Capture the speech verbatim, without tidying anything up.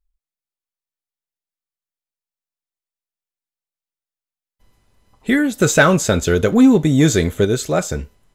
Here's the sound sensor that we will be using for this lesson.